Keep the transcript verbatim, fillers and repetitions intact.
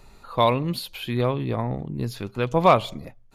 "Holmes przyjął ją niezwykle poważnie."